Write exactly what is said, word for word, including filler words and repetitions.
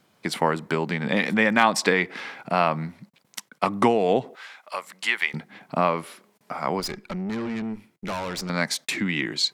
as far as building. And they announced a um, a goal of giving of, uh, what was it, a million dollars in the next two years.